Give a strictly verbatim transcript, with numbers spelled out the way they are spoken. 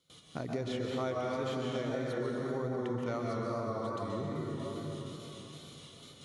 I guess your high position then is worth more than two thousand dollars to you.